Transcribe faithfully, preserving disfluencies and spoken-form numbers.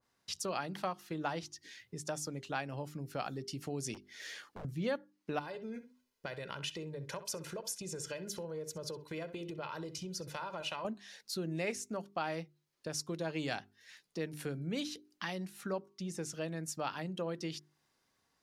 nicht so einfach. Vielleicht ist das so eine kleine Hoffnung für alle Tifosi. Und wir bleiben bei den anstehenden Tops und Flops dieses Rennens, wo wir jetzt mal so querbeet über alle Teams und Fahrer schauen. Zunächst noch bei der Scuderia. Denn für mich ein Flop dieses Rennens war eindeutig